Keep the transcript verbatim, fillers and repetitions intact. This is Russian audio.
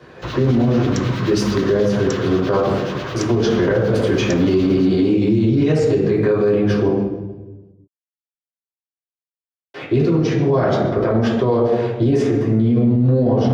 Ты можешь достигать своих результатов с большей вероятностью, чем если ты говоришь «вот». И это очень важно, потому что если ты не можешь